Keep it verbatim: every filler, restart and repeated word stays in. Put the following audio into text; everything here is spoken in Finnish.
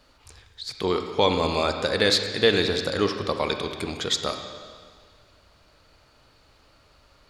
Sitten tuli huomaamaan, että edes edellisestä eduskuntavaalitutkimuksesta